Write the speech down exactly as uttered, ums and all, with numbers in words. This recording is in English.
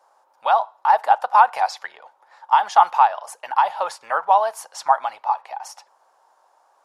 Well, I've got the podcast for you. I'm Sean Piles, and I host NerdWallet's Smart Money Podcast.